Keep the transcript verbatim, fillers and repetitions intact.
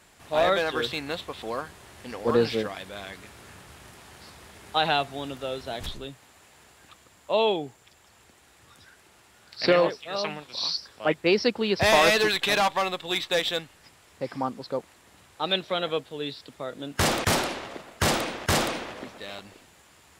I haven't ever seen this before. An orange dry bag. I have one of those actually. Oh. So, well, like basically, as far hey, as hey, there's a kid out front of the police station. Hey, come on, let's go. I'm in front of a police department. He's dead.